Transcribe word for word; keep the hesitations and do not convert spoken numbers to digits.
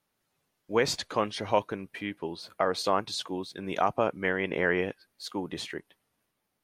West Conshohocken pupils are assigned to schools in the Upper Merion Area School District.